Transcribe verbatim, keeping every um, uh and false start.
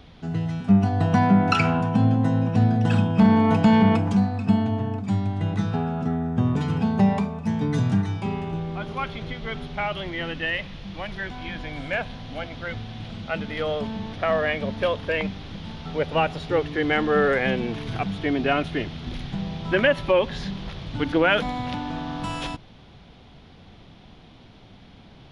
I was watching two groups paddling the other day. One group using Myth, one group under the old power angle tilt thing with lots of strokes to remember and upstream and downstream. The Myth folks would go out